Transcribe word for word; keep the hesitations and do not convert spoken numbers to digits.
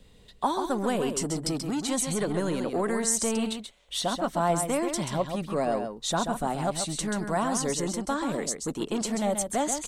All the way to the did we just hit a million orders stage? Shopify's there to help you grow. Shopify helps you turn browsers into buyers with the internet's best